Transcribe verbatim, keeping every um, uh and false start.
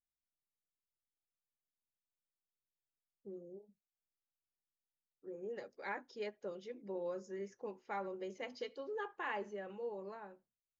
Hum, menina, aqui é tão de boas, eles co- falam bem certinho, é tudo na paz e amor lá.